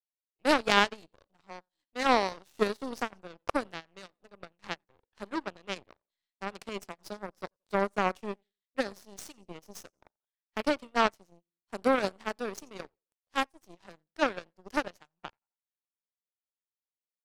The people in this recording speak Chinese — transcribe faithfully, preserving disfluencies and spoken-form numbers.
没有压力的，然后没有学术上的困难，没有那个门槛的很入门的内容，然后你可以从生活周周遭去认识性别是什么，还可以听到其实很多人他对于性别有他自己很个人独特的想法。